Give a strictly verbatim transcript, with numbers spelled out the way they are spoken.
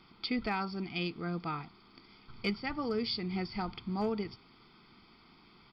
two thousand eight robot. Its evolution has helped mold its